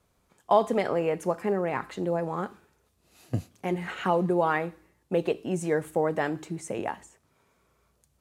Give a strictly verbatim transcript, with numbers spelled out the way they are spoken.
Ultimately, it's what kind of reaction do I want? And how do I make it easier for them to say yes?